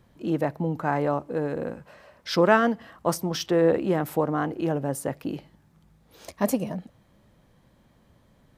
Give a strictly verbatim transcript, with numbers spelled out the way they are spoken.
évek munkája során, azt most ilyen formán élvezze ki. Hát igen.